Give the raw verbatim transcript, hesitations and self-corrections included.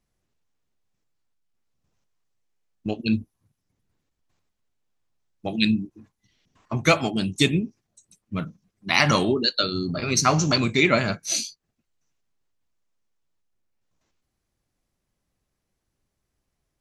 một nghìn một nghìn ông cấp một nghìn chín mình đã đủ để từ bảy mươi sáu xuống bảy mươi ký rồi hả?